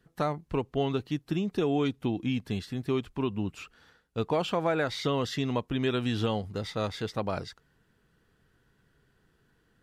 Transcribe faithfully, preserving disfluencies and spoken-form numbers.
está propondo aqui trinta e oito itens, trinta e oito produtos. Qual a sua avaliação, assim, numa primeira visão dessa cesta básica?